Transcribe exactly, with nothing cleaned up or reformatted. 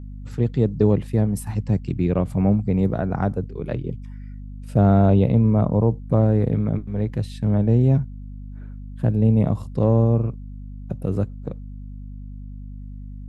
أفريقيا الدول فيها مساحتها كبيرة، فممكن يبقى العدد قليل. فيا إما أوروبا يا إما أمريكا الشمالية. خليني أختار، أتذكر